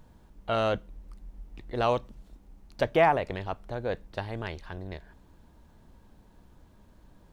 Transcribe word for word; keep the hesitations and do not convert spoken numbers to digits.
เออแล้วจะแก้อะไรกันไหมครับถ้าเกิดจะให้ใหม่อีกครั้งนึงเนี่ย